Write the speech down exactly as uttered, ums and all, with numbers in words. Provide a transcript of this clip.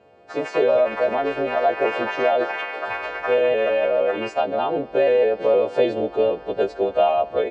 Pe Marius Mihalache Oficial pe Instagram, pe Facebook puteți căuta proiect.